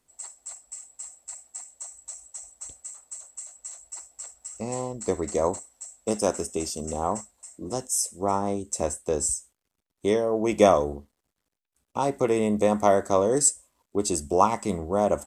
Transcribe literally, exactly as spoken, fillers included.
And there we go. It's at the station now. Let's ride test this. Here we go. I put it in vampire colors, which is black and red, of